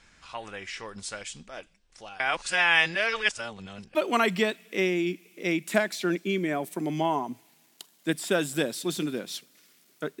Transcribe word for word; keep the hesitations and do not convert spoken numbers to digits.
holiday shortened session, but flat. But when I get a, a text or an email from a mom that says this, listen to this.